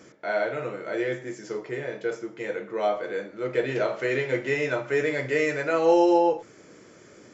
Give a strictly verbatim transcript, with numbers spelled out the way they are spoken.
I I don't know I guess this is okay and just looking at the graph and then look at it I'm fading again I'm fading again and then oh